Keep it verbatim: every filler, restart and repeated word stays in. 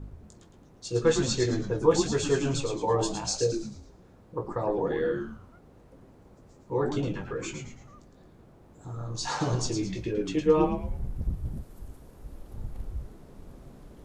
So the question is here, the voice of resurgence or Lora's Mastiff or Crow Warrior or Guinea Apparition. Um, so let's see, we could do a two drop.